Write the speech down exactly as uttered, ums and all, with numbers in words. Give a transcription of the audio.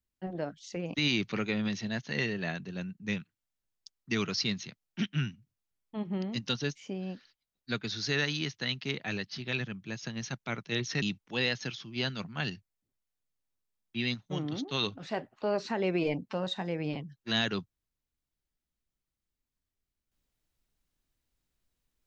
Sí. Sí, por lo que me mencionaste de la, de la, de, de neurociencia. Ujú, Entonces, sí. lo que sucede ahí está en que a la chica le reemplazan esa parte del ser y puede hacer su vida normal. Viven juntos, Mm. todo. O sea, todo sale bien, todo sale bien. Claro,